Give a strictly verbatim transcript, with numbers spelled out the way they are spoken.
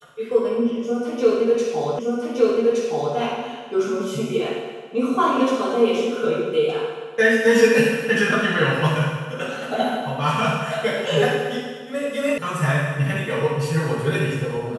如果跟你说它只有那个朝说它只有那个朝代有什么区别？你换一个朝代也是可以的呀。但但是但是他并没有换，好吧？对，因因为因为刚才你看你给我，其实我觉得你是德国梦。